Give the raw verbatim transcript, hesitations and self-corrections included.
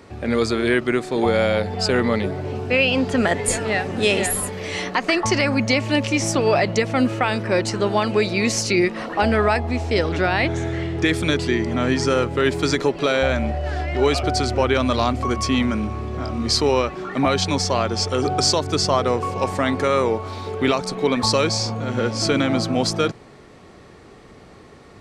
And it was a very beautiful uh, ceremony. Very intimate. Yeah. Yes. Yeah. I think today we definitely saw a different Franco to the one we're used to on a rugby field, right? Definitely. You know, he's a very physical player and he always puts his body on the line for the team. And um, we saw an emotional side, a, a softer side of, of Franco, or we like to call him Sos. Uh, his surname is Mostert.